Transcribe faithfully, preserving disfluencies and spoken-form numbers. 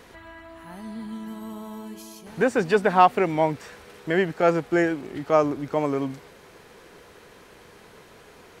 This is just the half rim mount. Maybe because it play, we call we come a little